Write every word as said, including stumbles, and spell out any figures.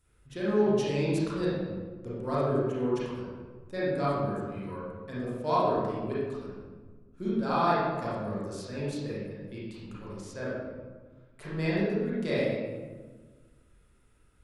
General James Clinton, the brother of George Clinton, then governor of New York, and the father of DeWitt Clinton, who died governor of the same state in eighteen twenty-seven, commanded the brigade